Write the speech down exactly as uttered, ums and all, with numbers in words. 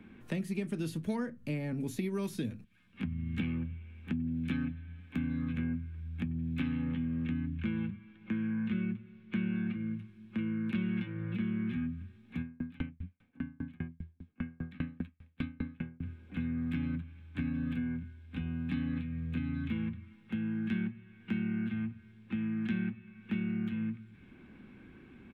Thanks again for the support, and we'll see you real soon.